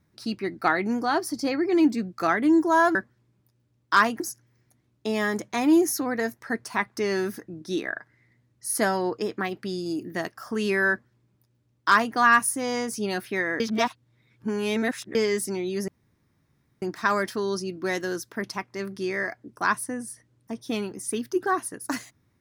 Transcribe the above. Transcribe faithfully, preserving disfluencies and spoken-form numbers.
keep your garden gloves. So today we're going to do garden glove, eye gloves, and any sort of protective gear. So it might be the clear eyeglasses, you know, if you're and you're using power tools, you'd wear those protective gear glasses. I can't even, safety glasses.